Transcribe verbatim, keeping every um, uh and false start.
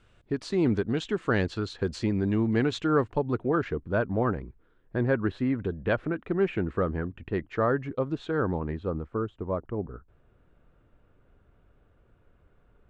It seemed that Mister Francis had seen the new minister of public worship that morning, and had received a definite commission from him to take charge of the ceremonies on the first of October.